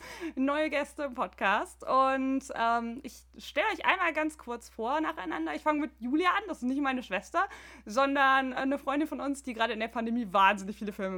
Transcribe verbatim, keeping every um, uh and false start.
neue Gäste im Podcast. Und ähm, ich stelle euch einmal ganz kurz vor nacheinander. Ich fange mit Julia an, das ist nicht meine Schwester, sondern eine Freundin von uns, die gerade in der Pandemie wahnsinnig viele Filme